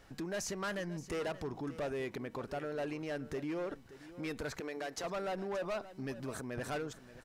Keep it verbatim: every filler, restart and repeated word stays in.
una semana entera por culpa de que me cortaron la línea anterior, mientras que me enganchaban la nueva, me, me dejaron